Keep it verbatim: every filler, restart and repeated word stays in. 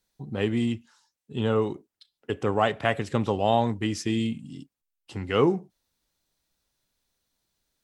maybe, you know, if the right package comes along, B C can go.